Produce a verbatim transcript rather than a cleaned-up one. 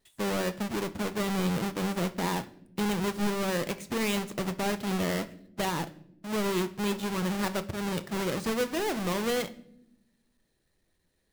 for computer programming and things like that. And it was your experience as a bartender that really made you want to have a permanent career. So was there a moment